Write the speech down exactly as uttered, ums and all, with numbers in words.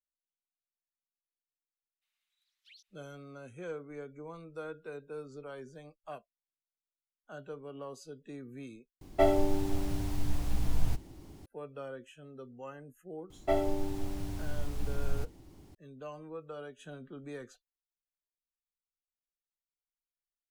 Then here we are given that it is rising up at a velocity v. For direction the buoyant force, and uh, in downward direction it will be exp